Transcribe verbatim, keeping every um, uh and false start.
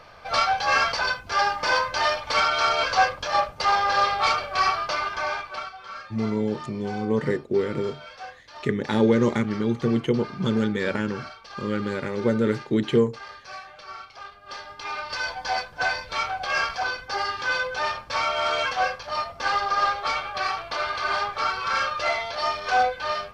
No, no lo recuerdo. Que me, ah, bueno, a mí me gusta mucho Ma- Manuel Medrano. Manuel Medrano, cuando lo escucho,